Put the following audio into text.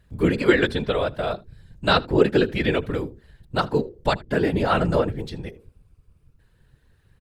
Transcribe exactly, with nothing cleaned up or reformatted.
గుడికి వెళ్ళొచ్చిన తర్వాత నా కోరికలు తీరినప్పుడు నాకు పట్టలేని ఆనందం అనిపించింది.